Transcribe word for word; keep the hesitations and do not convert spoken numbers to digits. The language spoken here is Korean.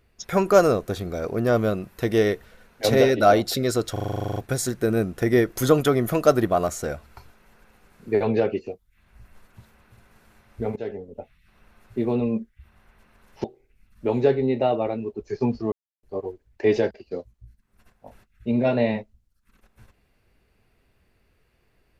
평가는 어떠신가요? 왜냐하면 되게 제 명작이죠. 나이층에서 접했을 때는 되게 부정적인 평가들이 많았어요. 명작이죠. 명작입니다. 이거는 부- 명작입니다 말하는 것도 죄송스러울 정도로 대작이죠. 어, 인간의